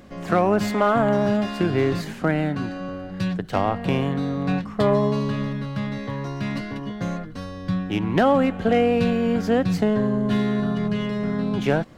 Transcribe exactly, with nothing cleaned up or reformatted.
Throw a smile to his friend, the talking crow. You know he plays a tune just